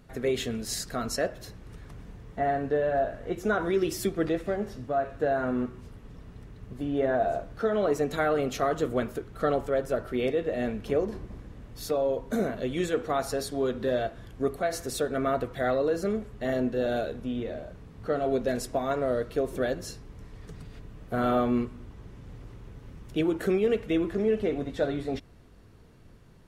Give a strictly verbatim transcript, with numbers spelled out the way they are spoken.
activations concept. And uh, it's not really super different, but um, the uh, kernel is entirely in charge of when th kernel threads are created and killed. So a user process would uh, request a certain amount of parallelism, and uh, the uh, kernel would then spawn or kill threads. Um, it would communicate. They would communicate with each other using